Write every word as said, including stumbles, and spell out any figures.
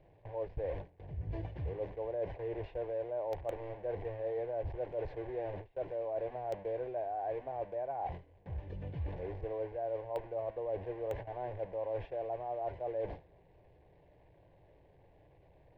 hoose dowlad goboleedka Hirshabelle oo farmin garka hay'adaha sida qarsoodiga ee shaqo ee arrimaha beeralayda arrimaha beeraha ra'iisul wasaare Hoblo hadda waa jadwalka hanaanka doorashada lamada aqal ee